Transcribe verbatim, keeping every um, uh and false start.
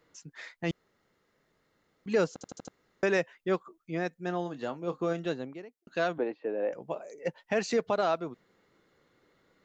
Yani biliyorsun böyle yok yönetmen olmayacağım, yok oyuncu olacağım. Gerek yok abi böyle şeylere. Her şey para abi.